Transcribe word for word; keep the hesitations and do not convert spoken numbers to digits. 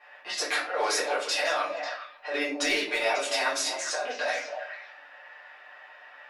Mister Kuro was out of town, had indeed been out of town since Saturday.